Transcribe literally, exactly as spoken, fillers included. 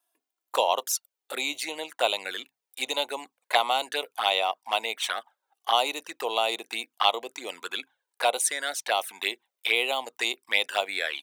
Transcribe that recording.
Corps regional തലങ്ങളിൽ ഇതിനകം commander ആയ മനേക്ഷാ ആയിരത്തി തൊള്ളായിരത്തി അറുപത്തി ഒൻപതിൽ കരസേനാ സ്റ്റാഫിന്റെ ഏഴാമത്തെ മേധാവിയായി.